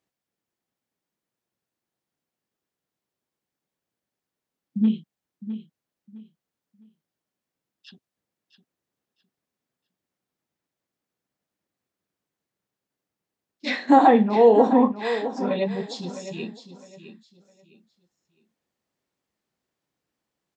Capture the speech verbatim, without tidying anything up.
Ay, no, duele muchísimo.